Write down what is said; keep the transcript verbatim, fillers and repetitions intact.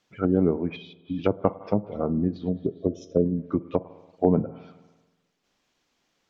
L'impériale Russie appartint à la maison de Holstein-Gottorp-Romanov.